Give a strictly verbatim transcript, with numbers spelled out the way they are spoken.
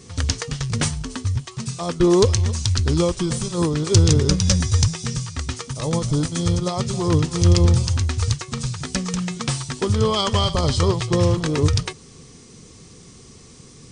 Àdó ìjọ ti sínú ilé àwọn tèmi ládùúgbò mi o. Olúwa má bàa ṣó ń gbọ́ mi o.